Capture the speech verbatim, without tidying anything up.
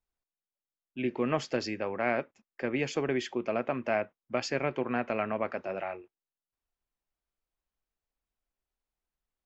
L'iconòstasi daurat, que havia sobreviscut a l'atemptat, va ser retornat a la nova catedral.